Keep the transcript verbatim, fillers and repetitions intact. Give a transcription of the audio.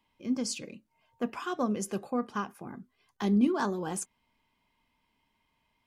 industry. The problem is the core platform. A new L O S